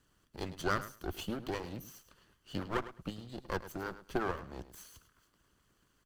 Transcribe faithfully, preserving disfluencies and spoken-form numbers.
In just a few days, he would be at the pyramids.